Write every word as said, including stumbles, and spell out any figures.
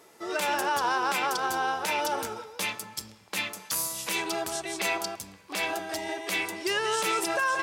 You stop